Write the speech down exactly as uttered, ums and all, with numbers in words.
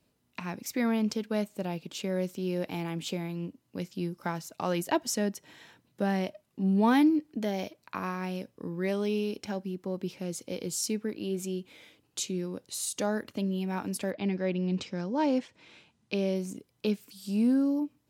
have experimented with that I could share with you, and I'm sharing with you across all these episodes. But one that I really tell people, because it is super easy to start thinking about and start integrating into your life, is if you